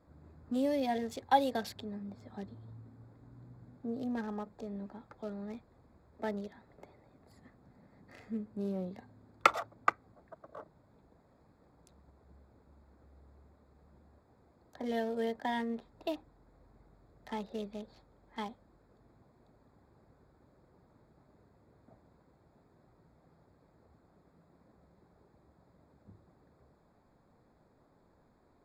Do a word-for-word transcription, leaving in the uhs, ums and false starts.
匂いあるし、アリが好きなんですよ。アリ今ハマってんのがこのねバニラみたいなやつ匂いがこれを上から塗って完成です。はい。